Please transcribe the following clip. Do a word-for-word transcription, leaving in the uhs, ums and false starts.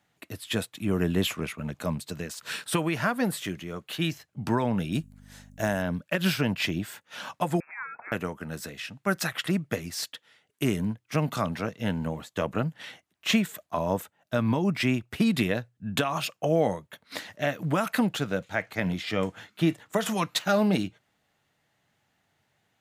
It's just you're illiterate when it comes to this. So we have in studio Keith Broney, um, editor-in-chief of a organisation, but it's actually based in Drumcondra in North Dublin, chief of emojipedia dot org. Uh, welcome to the Pat Kenny Show. Keith, first of all, tell me